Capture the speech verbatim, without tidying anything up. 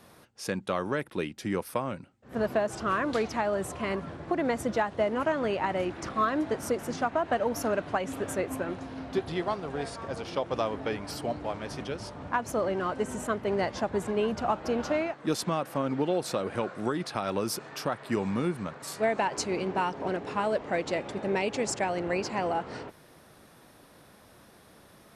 sent directly to your phone. For the first time, retailers can put a message out there not only at a time that suits the shopper, but also at a place that suits them. Do, do you run the risk as a shopper, though, of being swamped by messages? Absolutely not. This is something that shoppers need to opt into. Your smartphone will also help retailers track your movements. We're about to embark on a pilot project with a major Australian retailer.